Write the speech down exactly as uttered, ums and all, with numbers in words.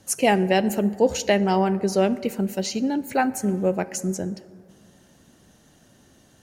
Die Ortskerne werden von Bruchsteinmauern gesäumt, die von verschiedenen Pflanzen bewachsen sind.